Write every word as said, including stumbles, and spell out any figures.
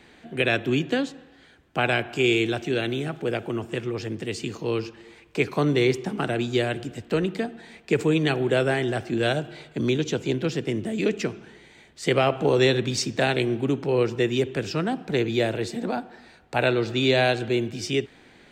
gratuitas para que la ciudadanía pueda conocer los entresijos que esconde esta maravilla arquitectónica que fue inaugurada en la ciudad en mil ochocientos setenta y ocho. Se va a poder visitar en grupos de diez personas previa reserva para los días veintisiete